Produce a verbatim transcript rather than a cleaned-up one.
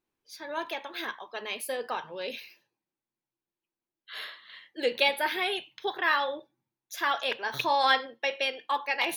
ฉันว่าแกต้องหา organizer ก่อนเว้ย หรือแกจะให้พวกเราชาวเอกละครไปเป็น organizer